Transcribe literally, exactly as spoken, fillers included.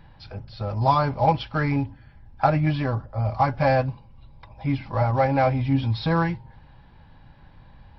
It's uh, live on screen. How to use your uh, iPad. He's uh, right now he's using Siri.